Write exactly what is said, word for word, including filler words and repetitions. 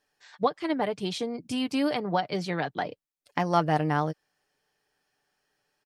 What kind of meditation do you do and what is your red light? I love that analogy.